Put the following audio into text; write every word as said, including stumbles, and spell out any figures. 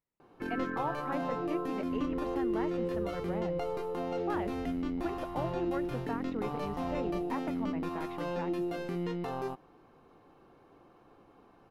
and is all priced at fifty to eighty percent less than similar brands. Plus, Quince only works with factories that use safe, ethical manufacturing practices.